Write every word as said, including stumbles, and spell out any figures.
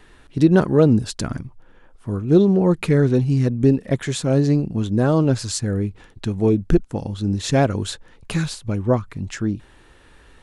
He did not run this time, for a little more care than he had been exercising was now necessary to avoid pitfalls in the shadows cast by rock and tree.